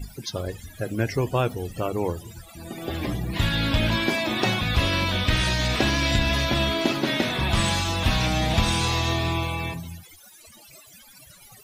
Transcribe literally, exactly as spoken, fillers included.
website at metro bible dot org.